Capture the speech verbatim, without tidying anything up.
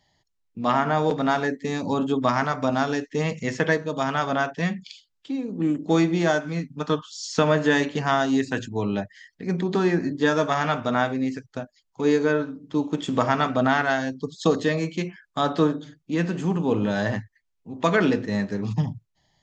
बहाना वो बना लेते हैं, और जो बहाना बना लेते हैं ऐसा टाइप का बहाना बनाते हैं कि कोई भी आदमी मतलब समझ जाए कि हाँ ये सच बोल रहा है। लेकिन तू तो ये ज्यादा बहाना बना भी नहीं सकता। कोई अगर तू कुछ बहाना बना रहा है तो सोचेंगे कि हाँ तो ये तो झूठ बोल रहा है, वो पकड़ लेते हैं तेरे को।